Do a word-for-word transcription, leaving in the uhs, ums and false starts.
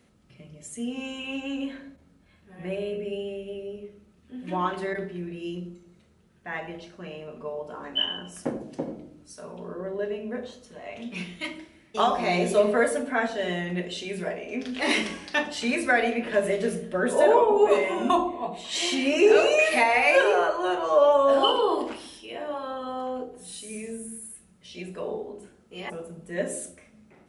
Can you see? Right. Maybe. Mm-hmm. Wander Beauty Baggage Claim Gold Eye Mask. So we're living rich today. Okay, so first impression, she's ready. She's ready because it just bursted Ooh. Open. She okay. A little. Oh, cute. She's she's gold. Yeah. So it's a disc